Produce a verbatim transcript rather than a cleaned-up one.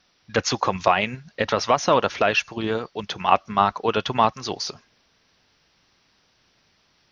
Dazu kommen Wein, etwas Wasser oder Fleischbrühe und Tomatenmark oder Tomatensoße.